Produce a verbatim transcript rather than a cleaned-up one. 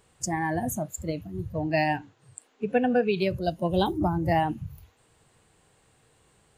சேனலை சப்ஸ்கிரைப் பண்ணிக்கோங்க. இப்போ நம்ம வீடியோக்குள்ளே போகலாம் வாங்க.